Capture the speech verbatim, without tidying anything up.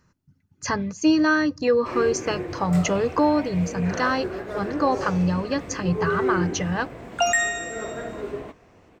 陳師奶要去石塘咀歌連臣街搵個朋友一齊打麻雀